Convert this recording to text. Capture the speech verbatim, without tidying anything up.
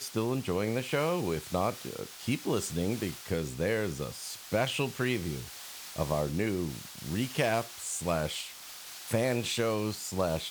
still enjoying the show. If not, uh, keep listening, because there's a special preview of our new recap slash fan show slash